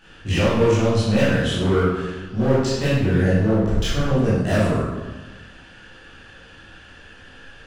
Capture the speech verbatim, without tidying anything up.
Jean Valjean's manners were more tender and more paternal than ever.